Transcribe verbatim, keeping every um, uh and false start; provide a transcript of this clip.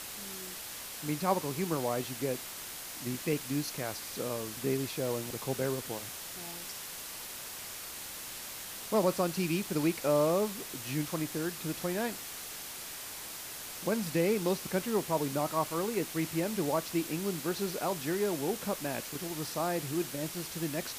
Mm. I mean, topical humor-wise, you get the fake newscasts of Daily Show and the Colbert Report. Right. Well, what's on T V for the week of June twenty-third to the twenty-ninth? Wednesday, most of the country will probably knock off early at three p.m. to watch the England versus Algeria World Cup match, which will decide who advances to the next